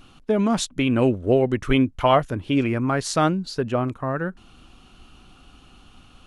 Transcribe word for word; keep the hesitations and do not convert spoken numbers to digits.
"There must be no war between Tarth and Helium, my son," said John Carter.